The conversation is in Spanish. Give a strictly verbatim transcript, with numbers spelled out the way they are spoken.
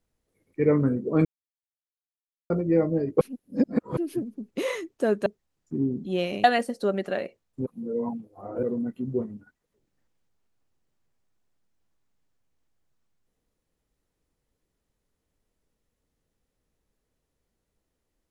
Ir al médico. En casa no llega al médico. Total. Sí, Bien. A veces tú a mí otra vez. pero vamos a ver una aquí buena.